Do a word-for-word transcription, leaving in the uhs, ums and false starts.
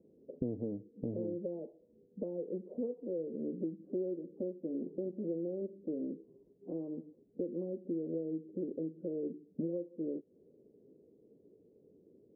Mm-hmm. Mm-hmm. And that by incorporating the creative person into the mainstream, um, it might be a way to encourage more creativity.